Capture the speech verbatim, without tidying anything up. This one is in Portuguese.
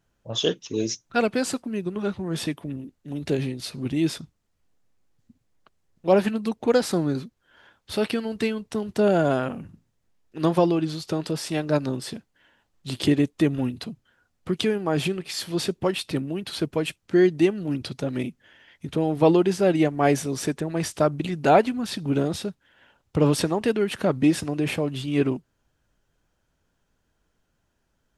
Com certeza. Cara, pensa comigo, eu nunca conversei com muita gente sobre isso. Agora vindo do coração mesmo. Só que eu não tenho tanta. Não valorizo tanto assim a ganância de querer ter muito. Porque eu imagino que se você pode ter muito, você pode perder muito também. Então eu valorizaria mais você ter uma estabilidade e uma segurança para você não ter dor de cabeça, não deixar o dinheiro